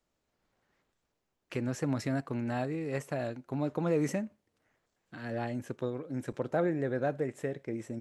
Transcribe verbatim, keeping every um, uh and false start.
que no se emociona con nadie. Esta, ¿cómo, cómo le dicen? A la insopor- insoportable levedad del ser que dicen